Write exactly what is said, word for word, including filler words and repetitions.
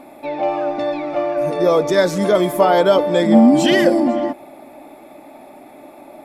Yo, Jazz, you got me fired up, nigga. Yeah.